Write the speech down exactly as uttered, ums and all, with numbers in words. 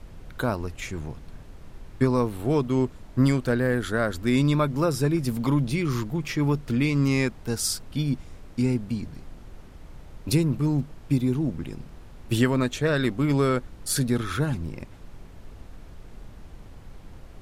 ткала чего-то, пила воду, не утоляя жажды, и не могла залить в груди жгучего тления тоски и обиды. День был перерублен. В его начале было содержание.